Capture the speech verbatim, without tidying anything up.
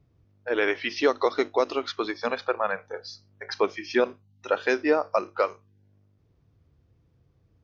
El edificio acoge cuatro exposiciones permanentes: Exposición Tragedia Alcalá.